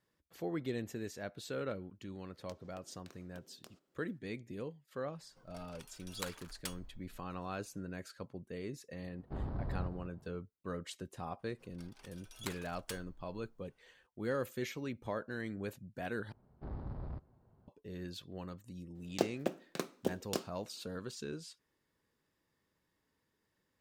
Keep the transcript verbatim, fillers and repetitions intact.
Before we get into this episode, I do want to talk about something that's a pretty big deal for us. Uh, it seems like it's going to be finalized in the next couple of days, and I kind of wanted to broach the topic and, and get it out there in the public. But we are officially partnering with BetterHelp. Is one of the leading mental health services